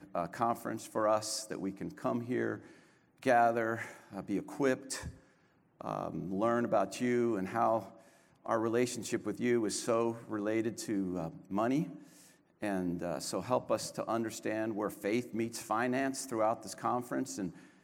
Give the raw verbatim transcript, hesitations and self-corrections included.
uh, conference for us, that we can come here, gather, uh, be equipped, um, learn about you and how our relationship with you is so related to uh, money. And uh, so help us to understand where faith meets finance throughout this conference, and